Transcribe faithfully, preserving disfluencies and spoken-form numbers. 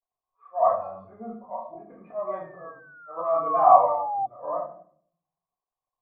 Right, Hans. We've been quite, we've been travelling for around an hour. Is that right?